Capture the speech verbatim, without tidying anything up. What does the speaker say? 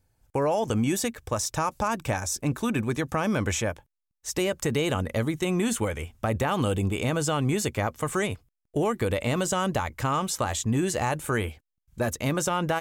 For all the music plus top podcasts included with your Prime membership. Stay up to date on everything newsworthy by downloading the Amazon Music app for free or go to amazon.com slash news ad free. That's amazon.